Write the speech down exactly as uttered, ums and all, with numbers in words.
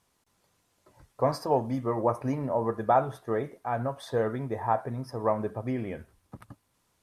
Constable Beaver was leaning over the balustrade and observing the happenings around the pavilion.